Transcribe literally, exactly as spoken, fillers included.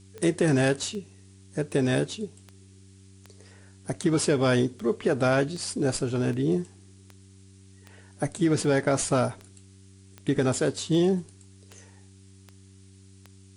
Ethernet, Ethernet. Aqui você vai em propriedades, nessa janelinha. Aqui você vai caçar, clica na setinha.